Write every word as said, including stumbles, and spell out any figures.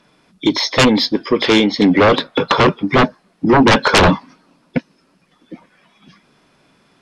It stains the proteins in blood a black, black color.